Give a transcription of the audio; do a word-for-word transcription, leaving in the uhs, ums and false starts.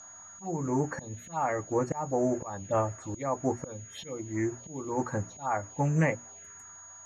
布鲁肯萨尔国家博物馆的主要部分设于布鲁肯萨尔宫内。